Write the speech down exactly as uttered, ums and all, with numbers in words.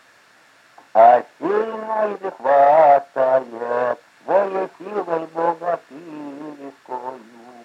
А сильной же хватает, твоей силой богатырскою.